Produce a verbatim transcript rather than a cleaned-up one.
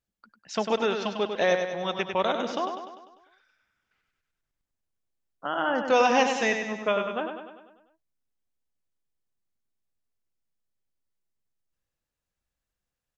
São quantas? São quantas? É uma temporada só? Ah, então ela é recente no caso, né?